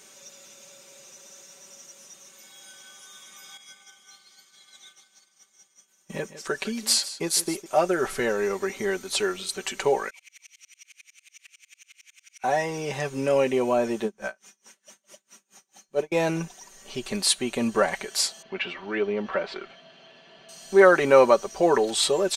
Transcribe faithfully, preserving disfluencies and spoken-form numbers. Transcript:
And for Keats, it's the other fairy over here that serves as the tutorial. I have no idea why they did that. But again, he can speak in brackets, which is really impressive. We already know about the portals, so let's